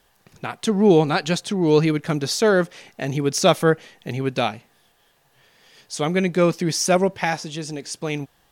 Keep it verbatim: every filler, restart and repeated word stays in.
Not to rule, not just to rule. He would come to serve, and he would suffer, and he would die. So I'm going to go through several passages and explain